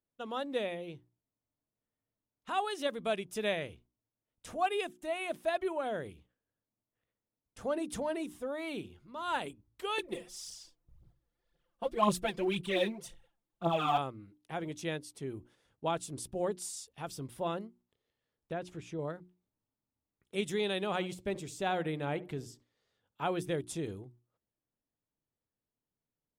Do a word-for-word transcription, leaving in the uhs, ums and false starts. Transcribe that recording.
On a Monday. How is everybody today? twentieth day of February, twenty twenty-three. My goodness. Hope you all spent the weekend um, having a chance to watch some sports, have some fun. That's for sure. Adrian, I know how you spent your Saturday night because I was there too.